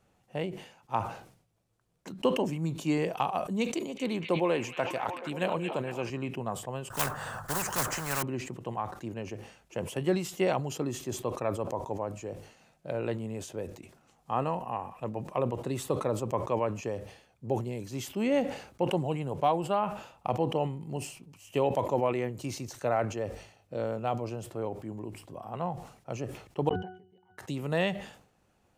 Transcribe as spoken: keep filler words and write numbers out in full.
Hej? A toto vymytie, a niekedy, niekedy to bolo že také aktívne, oni to nezažili tu na Slovensku, ale v Rusku a v Číne robili ešte potom aktívne, že, že sedeli ste a museli ste stokrát zopakovať, že Lenin je svätý. Áno, a, alebo, alebo tristokrát zopakovať, že Boh neexistuje, potom hodinu pauza a potom mus, ste opakovali len tisíckrát, že e, náboženstvo je opium ľudstva. Áno, takže to bolo také aktívne.